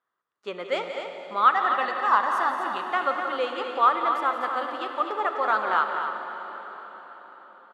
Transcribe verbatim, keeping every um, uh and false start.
என்னது, மாணவர்களுக்கு அரசாங்கம் எட்டாம் வகுப்பிலேயே பாலினம் சார்ந்த கல்வியை கொண்டு வர போறாங்களா?